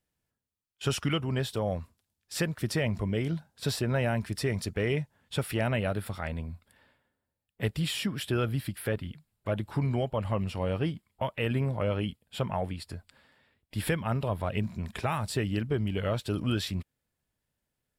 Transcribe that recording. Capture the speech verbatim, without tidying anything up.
Så skylder du næste år. Send kvittering på mail, så sender jeg en kvittering tilbage, så fjerner jeg det fra regningen. Af de syv steder, vi fik fat i, var det kun Nordbornholms Røgeri og Alling Røgeri, som afviste. De fem andre var enten klar til at hjælpe Mille Ørsted ud af sin